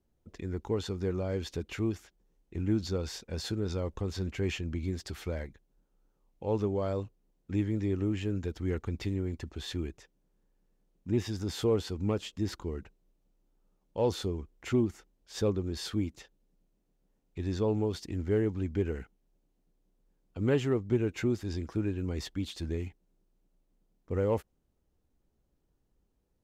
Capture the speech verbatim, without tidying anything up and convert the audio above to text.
in the course of their lives that truth eludes us as soon as our concentration begins to flag, all the while leaving the illusion that we are continuing to pursue it. This is the source of much discord. Also, truth seldom is sweet. It is almost invariably bitter. A measure of bitter truth is included in my speech today, but I offer